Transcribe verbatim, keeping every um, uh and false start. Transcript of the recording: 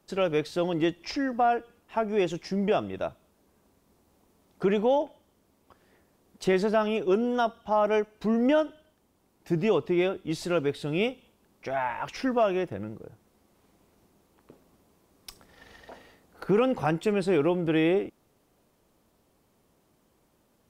이스라엘 백성은 이제 출발하기 위해서 준비합니다. 그리고 제사장이 은나팔을 불면 드디어 어떻게 해요? 이스라엘 백성이 쫙 출발하게 되는 거예요. 그런 관점에서 여러분들이